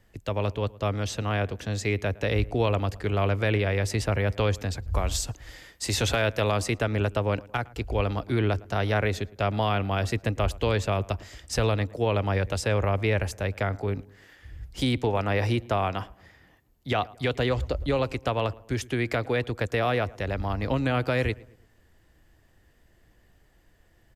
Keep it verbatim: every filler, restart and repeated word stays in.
Tavalla tuottaa myös sen ajatuksen siitä, että ei kuolemat kyllä ole veljiä ja sisaria toistensa kanssa. Siis jos ajatellaan sitä, millä tavoin äkkikuolema yllättää, järisyttää maailmaa ja sitten taas toisaalta sellainen kuolema, jota seuraa vierestä ikään kuin hiipuvana ja hitaana ja jota johto, jollakin tavalla pystyy ikään kuin etukäteen ajattelemaan, niin on ne aika eri.